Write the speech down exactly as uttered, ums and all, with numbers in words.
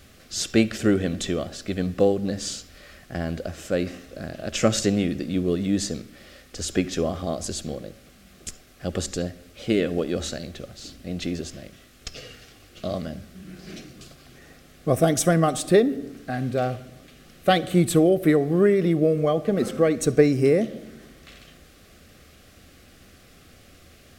Speak through him to us. Give him boldness and a faith, uh, a trust in you that you will use him to speak to our hearts this morning. Help us to hear what you're saying to us. In Jesus' name. Amen. Well, thanks very much, Tim. And uh, thank you to all for your really warm welcome. It's great to be here.